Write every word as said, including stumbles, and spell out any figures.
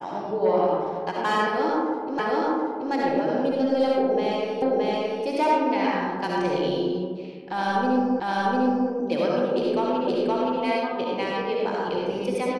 của các bạn nữa. Nhưng mà nữa nhưng mà nếu mà mình là người làm bố mẹ bố mẹ chưa chắc là cảm thấy uh, mình uh, mình nếu mà mình biết con mình biết con mình đang biết đang biết bảo hiếu thì chưa chắc